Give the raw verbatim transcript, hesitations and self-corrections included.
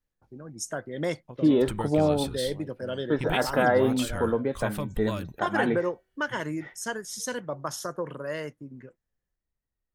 You know, gli stati emettono sì, un debito per avere H I in Colombia avrebbero magari sare- si sarebbe abbassato il rating.